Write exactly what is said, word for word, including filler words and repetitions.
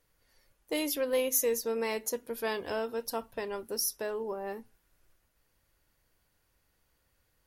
These releases were made to prevent overtopping of the spillway.